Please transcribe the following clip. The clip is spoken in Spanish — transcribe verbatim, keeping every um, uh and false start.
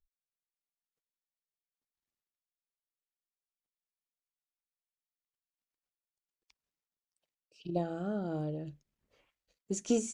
Claro. Es que